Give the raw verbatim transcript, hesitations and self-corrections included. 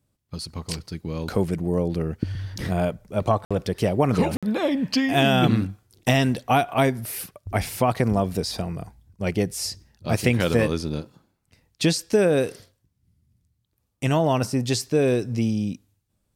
Post-apocalyptic world. COVID world or uh, apocalyptic. Yeah, one of the COVID nineteen. Um, and I I've, I fucking love this film though. Like it's, That's I think incredible, that isn't it? Just the, in all honesty, just the, the,